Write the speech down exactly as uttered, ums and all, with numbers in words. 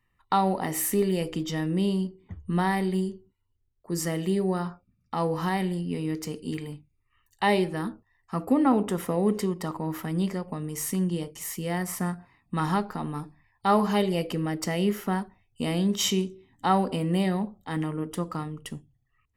au asili ya kijamii, mali, kuzaliwa au hali yoyote ile. Aidha, hakuna utofauti utakaofanyika kwa misingi ya kisiasa, mahakama au hali ya kimataifa ya nchi au eneo analotoka mtu.